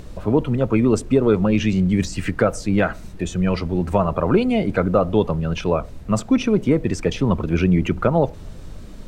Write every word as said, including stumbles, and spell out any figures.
И вот у меня появилась первая в моей жизни диверсификация. То есть у меня уже было два направления, и когда Dota мне начала наскучивать, я перескочил на продвижение YouTube-каналов.